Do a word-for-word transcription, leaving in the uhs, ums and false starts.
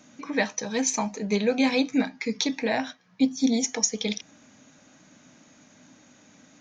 Découverte récente des logarithmes que Kepler utilise pour ses calculs.